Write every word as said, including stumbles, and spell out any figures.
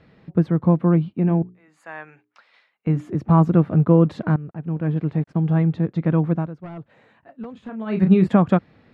his recovery, you know, is um is is positive and good, and I've no doubt it'll take some time to, to get over that as well. Uh, Lunchtime Live at Newstalk dot com.